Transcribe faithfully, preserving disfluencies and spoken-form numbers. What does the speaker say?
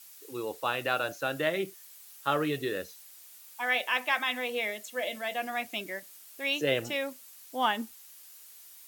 We will find out on Sunday. How are we going to do this? All right. I've got mine right here. It's written right under my finger. Three, Same. two, one.